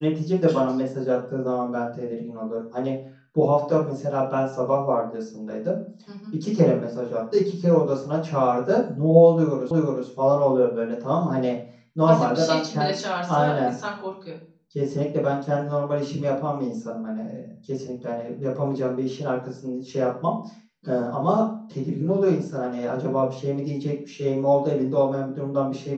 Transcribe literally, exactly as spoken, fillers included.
Yönetici de bana mesaj attığı zaman ben tedirgin oluyorum. Hani bu hafta mesela ben sabah vardiyasındaydım. Hı hı. İki kere mesaj attı. iki kere odasına çağırdı. Ne oluyoruz, oluyoruz falan oluyor böyle, tamam mı? Hani Basit bir normalde şey ben için bile kendi çağırsa aynen insan korkuyor. kesinlikle ben kendi normal işimi yapan bir insanım. Hani e, kesinlikle hani yapamayacağım bir işin arkasını şey yapmam. Hı Ee, hı. ama tedirgin oluyor insan, hani acaba bir şey mi diyecek, bir şey mi oldu, elinde olmayan bir durumdan bir şey